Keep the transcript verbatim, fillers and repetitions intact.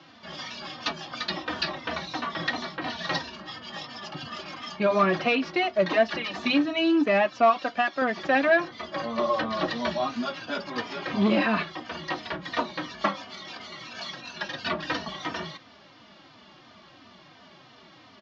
You'll want to taste it, adjust any seasonings, add salt or pepper, et cetera. Uh, don't want much pepper with this one. Yeah.